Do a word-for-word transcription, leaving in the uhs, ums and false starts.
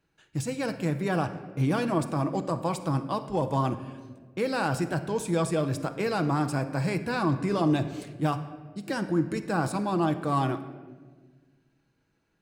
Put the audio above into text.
Ja sen jälkeen vielä ei ainoastaan ota vastaan apua, vaan elää sitä tosiasiallista elämäänsä, että hei, tää on tilanne, ja ikään kuin pitää samaan aikaan